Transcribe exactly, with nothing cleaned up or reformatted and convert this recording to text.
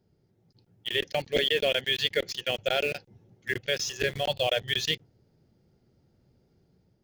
Il est employé dans la musique occidentale, plus précisément dans la musique